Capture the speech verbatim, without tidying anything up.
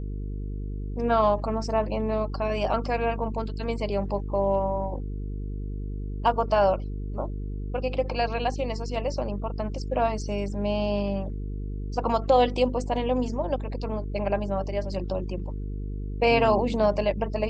No, conocer a alguien nuevo cada día, aunque en algún punto también sería un poco agotador, ¿no? Porque creo que las relaciones sociales son importantes, pero a veces me, o sea, como todo el tiempo estar en lo mismo, no creo que todo el mundo tenga la misma batería social todo el tiempo. Pero, uy, no, tele- ver